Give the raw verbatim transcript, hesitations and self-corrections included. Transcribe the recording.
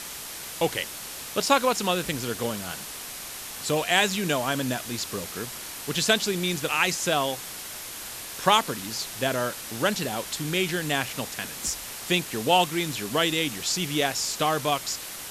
Okay, let's talk about some other things that are going on. So as you know, I'm a net lease broker, which essentially means that I sell properties that are rented out to major national tenants. Think your Walgreens, your Rite Aid, your C V S, Starbucks,